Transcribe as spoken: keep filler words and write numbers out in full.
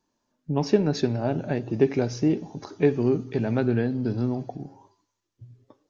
L'ancienne nationale a été déclassée entre Évreux et La Madeleine-de-Nonancourt.